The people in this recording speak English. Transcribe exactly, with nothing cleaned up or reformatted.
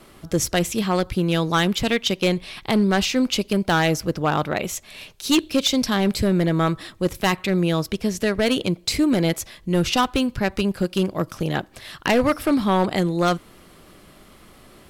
the spicy jalapeno lime cheddar chicken and mushroom chicken thighs with wild rice. Keep kitchen time to a minimum with Factor meals because they're ready in two minutes, no shopping, prepping, cooking, or cleanup. I work from home and love